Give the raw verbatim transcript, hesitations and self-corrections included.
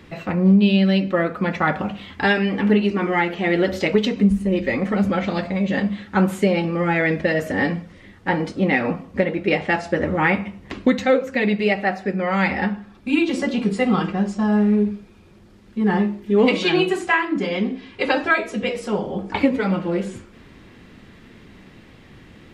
I nearly broke my tripod. Um, I'm gonna use my Mariah Carey lipstick, which I've been saving for a special occasion, and seeing Mariah in person, and you know, gonna be B F Fs with her, right? We're totes gonna be B F Fs with Mariah. You just said you could sing like her, so you know. You if she know. needs a stand-in, if her throat's a bit sore, I can throw my voice.